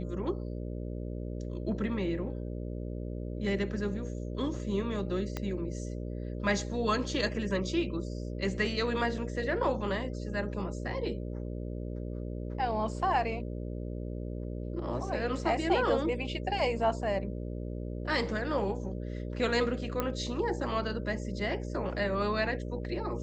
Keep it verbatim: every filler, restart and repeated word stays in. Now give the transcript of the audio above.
livro, o primeiro, e aí depois eu vi um filme ou dois filmes. Mas, tipo, anti... aqueles antigos, esse daí eu imagino que seja novo, né? Eles fizeram o quê? Uma série? É uma série. Nossa, Foi. eu não sabia, é, sim, não. dois mil e vinte e três a série. Ah, então é novo. Porque eu lembro que quando tinha essa moda do Percy Jackson, eu, eu era, tipo, criança.